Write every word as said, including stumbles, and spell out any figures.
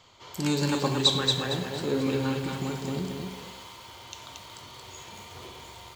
News ಅನ್ನು publish ಮಾಡಿದ್ದಾರೆ. So ಇದ್ರ ಮೇಲೆ ನಾನು ಕ್ಲಿಕ್ ಮಾಡ್ತೀನಿ.